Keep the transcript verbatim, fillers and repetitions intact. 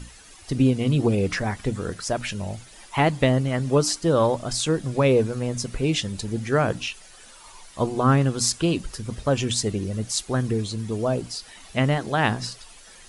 To be in any way attractive or exceptional had been and was still a certain way of emancipation to the drudge, a line of escape to the pleasure city and its splendors and delights, and at last,